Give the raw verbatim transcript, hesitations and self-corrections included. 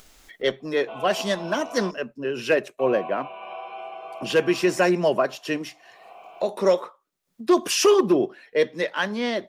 Właśnie na tym rzecz polega, żeby się zajmować czymś o krok do przodu, a nie